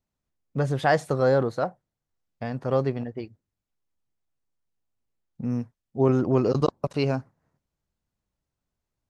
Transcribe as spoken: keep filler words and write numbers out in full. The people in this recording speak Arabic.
بس مش عايز تغيره صح؟ يعني انت راضي بالنتيجة. امم وال... والإضافة فيها.